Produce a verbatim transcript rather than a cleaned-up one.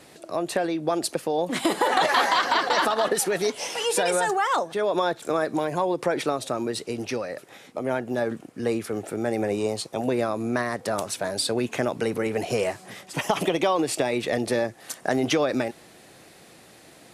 on telly once before, if I'm honest with you. But you so, did it so uh, well. Do you know what? My, my, my whole approach last time was enjoy it. I mean, I know Lee from, from many, many years, and we are mad darts fans, so we cannot believe we're even here. So I'm going to go on the stage and, uh, and enjoy it, mate.